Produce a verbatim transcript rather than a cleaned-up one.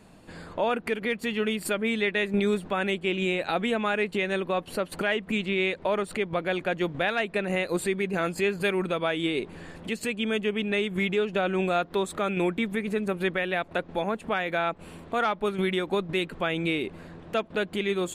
और क्रिकेट से जुड़ी सभी लेटेस्ट न्यूज़ पाने के लिए अभी हमारे चैनल को आप सब्सक्राइब कीजिए और उसके बगल का जो बेल आइकन है उसे भी ध्यान से ज़रूर दबाइए, जिससे कि मैं जो भी नई वीडियोस डालूंगा तो उसका नोटिफिकेशन सबसे पहले आप तक पहुंच पाएगा और आप उस वीडियो को देख पाएंगे। तब तक के लिए दोस्तों